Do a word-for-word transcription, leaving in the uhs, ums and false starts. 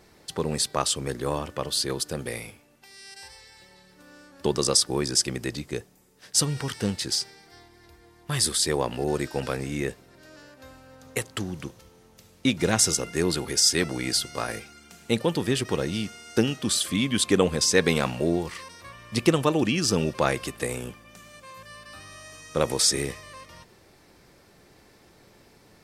por um espaço melhor para os seus também. Todas as coisas que me dedica são importantes, mas o seu amor e companhia é tudo. E graças a Deus eu recebo isso, Pai. Enquanto vejo por aí tantos filhos que não recebem amor, de que não valorizam o pai que têm. Para você,